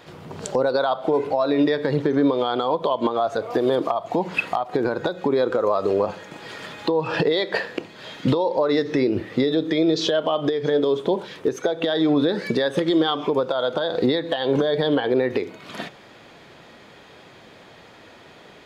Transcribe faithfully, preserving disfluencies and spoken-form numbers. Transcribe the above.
और अगर आपको ऑल इंडिया कहीं पे भी मंगाना हो तो आप मंगा सकते हैं, मैं आपको आपके घर तक कुरियर करवा दूंगा। तो एक, दो और ये तीन, ये जो तीन स्ट्रैप आप देख रहे हैं दोस्तों, इसका क्या यूज़ है, जैसे कि मैं आपको बता रहा था, ये टैंक बैग है मैग्नेटिक।